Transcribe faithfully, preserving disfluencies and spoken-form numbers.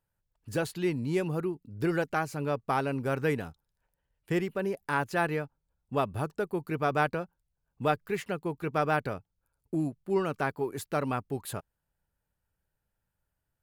जसले नियमहरू दृढतासँग पालन गर्दैन, फेरि पनि आचार्य वा भक्तको कृपाबाट वा कृष्णको कृपाबाट ऊ पूर्णताको स्तरमा पुग्छ।